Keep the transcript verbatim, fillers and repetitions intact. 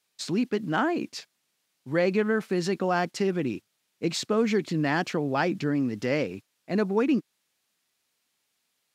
sleep at night. Regular physical activity, exposure to natural light during the day, and avoiding